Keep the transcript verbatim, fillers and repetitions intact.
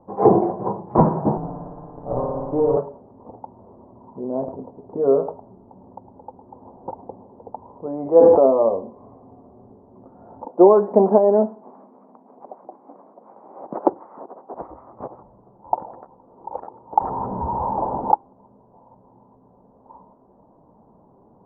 Be nice and secure. So you get the storage container.